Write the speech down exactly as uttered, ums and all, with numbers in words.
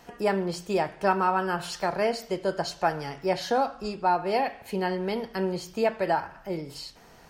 i amnistia clamaven als carrers de tot Espanya, i això hi va haver finalment amnistia per a ells.